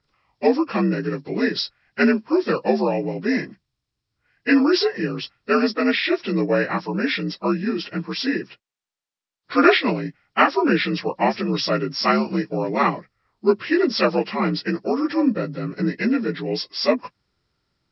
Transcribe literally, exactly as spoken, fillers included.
overcome negative beliefs, and improve their overall well-being. In recent years, there has been a shift in the way affirmations are used and perceived. Traditionally, affirmations were often recited silently or aloud, repeated several times in order to embed them in the individual's subconscious.